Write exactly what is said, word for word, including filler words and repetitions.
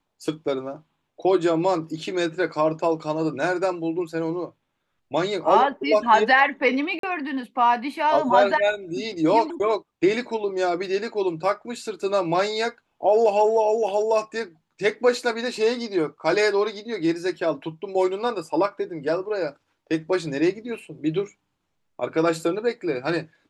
sırtlarına. Kocaman iki metre kartal kanadı. Nereden buldun sen onu? Manyak. Aa, Allah, siz Hazarfen'i mi gördünüz padişahım? Hazarfen değil. Yok yok. Deli kulum ya. Bir deli kulum. Takmış sırtına manyak. Allah Allah Allah Allah diye tek başına bir de şeye gidiyor. Kaleye doğru gidiyor gerizekalı. Tuttum boynundan da salak dedim. Gel buraya. Tek başına nereye gidiyorsun? Bir dur. Arkadaşlarını bekle. Hani